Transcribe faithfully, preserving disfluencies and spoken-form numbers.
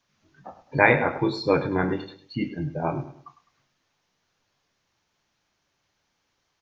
Bleiakkus sollte man nicht tiefentladen.